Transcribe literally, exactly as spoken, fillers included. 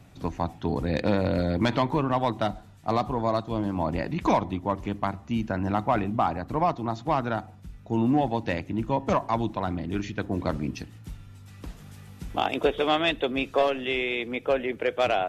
questo fattore. Eh, metto ancora una volta alla prova la tua memoria. Ricordi qualche partita nella quale il Bari ha trovato una squadra con un nuovo tecnico, però ha avuto la meglio, è riuscita comunque a vincere? Ma in questo momento mi cogli, mi cogli impreparato.